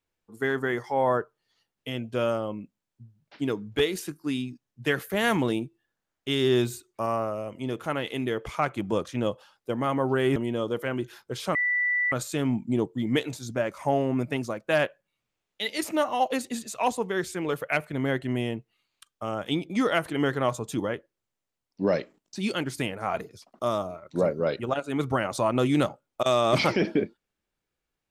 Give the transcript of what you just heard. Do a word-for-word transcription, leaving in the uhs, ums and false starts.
very, very hard. And, um, you know, basically their family is, uh, you know, kind of in their pocketbooks. You know, their mama raised them, you know, their family, they're trying to send, you know, remittances back home and things like that. And it's not all, it's, it's also very similar for African-American men. Uh, and you're African-American also too, right? Right. So you understand how it is. Uh, right, right. Your last name is Brown, so I know you know. Uh,